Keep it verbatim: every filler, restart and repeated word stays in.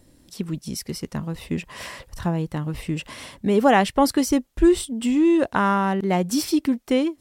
qui vous disent que c'est un refuge. Le travail est un refuge. Mais voilà, je pense que c'est plus dû à la difficulté